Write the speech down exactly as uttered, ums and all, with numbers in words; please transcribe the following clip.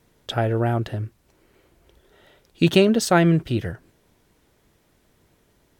tied around him. He came to Simon Peter.